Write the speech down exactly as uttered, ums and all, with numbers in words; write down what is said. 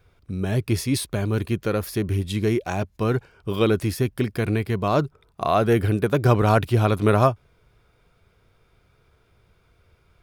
میں کسی اسپیمر کی طرف سے بھیجی گئی ایپ پر غلطی سے کلک کرنے کے بعد آدھے گھنٹے تک گھبراہٹ کی حالت میں رہا۔